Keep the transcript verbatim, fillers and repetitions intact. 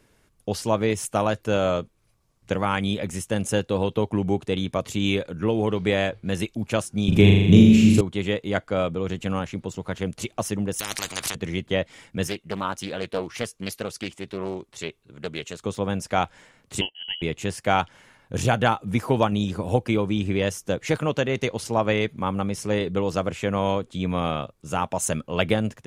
oslavy sta let trvání existence tohoto klubu, který patří dlouhodobě mezi účastníky nejvyšší soutěže, jak bylo řečeno naším posluchačem, sedmdesát tři let nepřetržitě, mezi domácí elitou, šest mistrovských titulů, tři v době Československa, tři v době Česka, řada vychovaných hokejových hvězd. Všechno tedy ty oslavy, mám na mysli, bylo završeno tím zápasem legend,